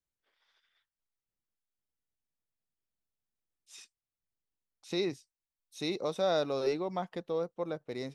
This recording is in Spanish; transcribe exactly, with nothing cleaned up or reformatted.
Sí, sí, o sea, lo digo más que todo es por la experiencia.